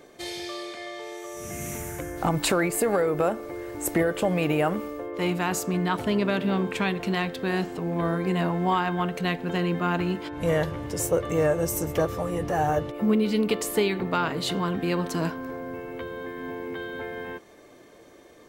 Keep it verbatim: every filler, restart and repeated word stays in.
I'm Teresa Roba, spiritual medium. They've asked me nothing about who I'm trying to connect with or, you know, why I want to connect with anybody. Yeah, just let, yeah, this is definitely a dad. When you didn't get to say your goodbyes, you want to be able to